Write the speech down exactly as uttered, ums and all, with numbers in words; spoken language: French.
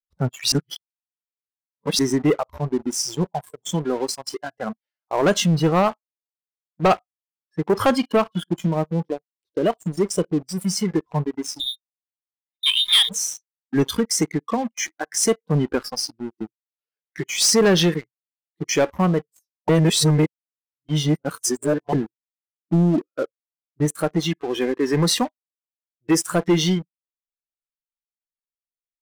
intuition, moi, je les aidais à prendre des décisions en fonction de leur ressenti interne. Alors là, tu me diras, bah, c'est contradictoire tout ce que tu me racontes là. Tout à l'heure, tu disais que ça peut être difficile de prendre des décisions. Le truc, c'est que quand tu acceptes ton hypersensibilité, que tu sais la gérer, que tu apprends à mettre ou euh, des stratégies pour gérer tes émotions, des stratégies